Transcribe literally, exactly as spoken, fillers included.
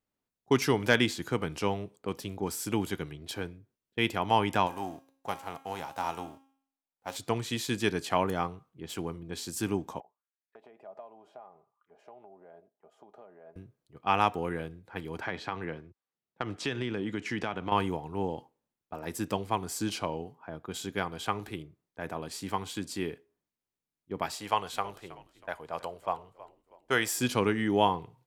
过去我们在历史课本中都听过丝路这个名称，这一条贸易道路贯穿了欧亚大陆，它是东西世界的桥梁，也是文明的十字路口。在这一条道路上，有匈奴人，有粟特人，有阿拉伯人和犹太商人，他们建立了一个巨大的贸易网络，把来自东方的丝绸还有各式各样的商品带到了西方世界，又把西方的商品带回到东方。对于丝绸的欲望